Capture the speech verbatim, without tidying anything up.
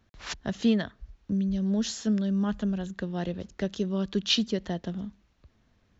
афина у меня муж со мной матом разговаривает как его отучить от этого